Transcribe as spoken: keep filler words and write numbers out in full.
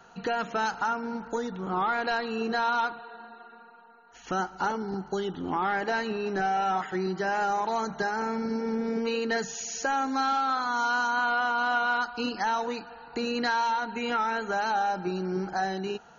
فأمطر علينا فأمطر علينا حجارة من السماء أو ائتنا بعذاب أليم